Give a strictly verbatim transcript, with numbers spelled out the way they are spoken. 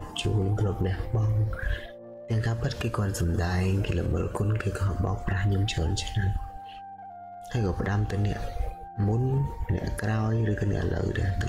chuông nộp nè bong đang cá bất cái con dùm đai thì là mở con cái họ bọc ra nhung trơn chứ nào hay gặp đam tên nè muốn nè cao rồi cái nè lợi để